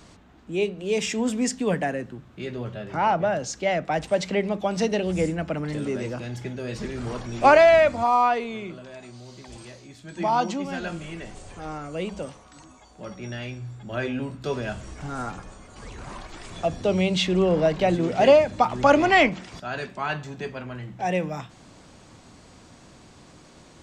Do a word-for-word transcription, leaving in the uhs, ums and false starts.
ये ये शूज भी क्यों हटा रहे तू? ये दो हटा दे। हाँ बस क्या है, पांच पांच क्रेडिट में कौन से तेरे को गैरीना परमानेंट दे देगा? गन स्किन तो वैसे भी बहुत मिल गया। अरे भाई यार इमोट ही मिल गया इसमें तो, बाजू में साला मेन है। हाँ वही तो उनचास भाई लूट तो गया। हाँ अब तो मेन शुरू होगा। क्या लूट? अरे परमानेंट सारे पांच जूते परमानेंट। अरे वाह